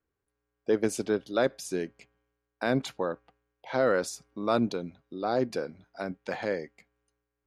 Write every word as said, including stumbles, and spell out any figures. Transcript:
They visited Leipzig, Antwerp, Paris, London, Leiden and The Hague.